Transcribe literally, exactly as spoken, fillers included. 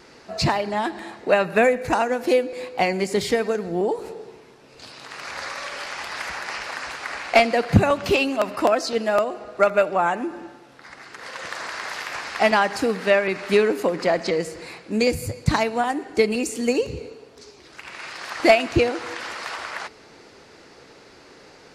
China. We are very proud of him, and Mister Sherwood Wu. And the Pearl King, of course, you know, Robert Wan. And our two very beautiful judges, Miss Taiwan, Denise Lee. Thank you.